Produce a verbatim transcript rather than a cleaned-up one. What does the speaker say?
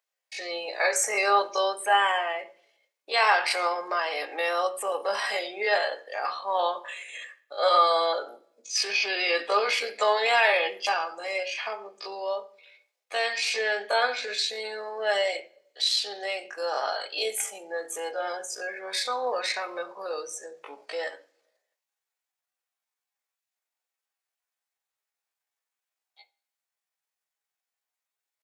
是，而且又都在亚洲嘛，也没有走得很远，然后，呃，其实也都是东亚人，长得也差不多，但是当时是因为是那个疫情的阶段，所以说生活上面会有些不便。